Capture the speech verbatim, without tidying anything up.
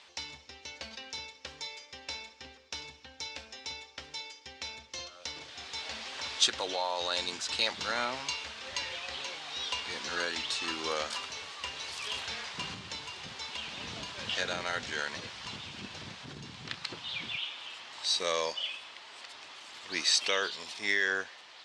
Chippewa Landings Campground. Getting ready to uh, head on our journey. So we starting here